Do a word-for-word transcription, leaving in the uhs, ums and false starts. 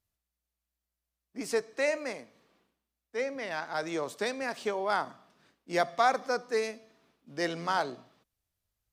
Dice, teme, teme a, a Dios, teme a Jehová y apártate del mal.